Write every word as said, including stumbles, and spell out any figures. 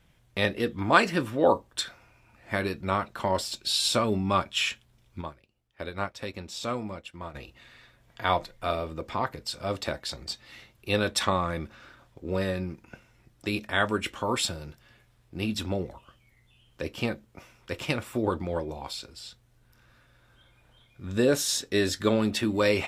And it might have worked had it not cost so much money, had it not taken so much money out of the pockets of Texans in a time when the average person needs more. They can't, they can't afford more losses. This is going to weigh